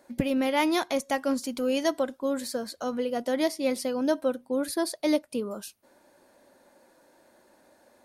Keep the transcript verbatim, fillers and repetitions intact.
El primer año está constituido por cursos obligatorios y el segundo por cursos electivos.